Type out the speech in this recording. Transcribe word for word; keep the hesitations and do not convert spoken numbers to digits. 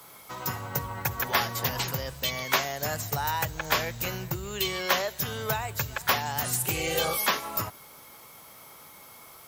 Watch her flipping and a sliding, working booty left to right. She's got skills.